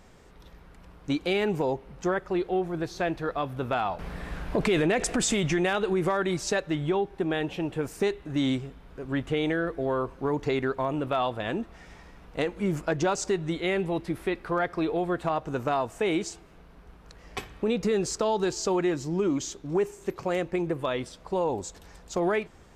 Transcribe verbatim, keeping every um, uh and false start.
the anvil directly over the center of the valve. Okay, the next procedure, now that we've already set the yoke dimension to fit the retainer or rotator on the valve end, and we've adjusted the anvil to fit correctly over top of the valve face, we need to install this so it is loose with the clamping device closed. So right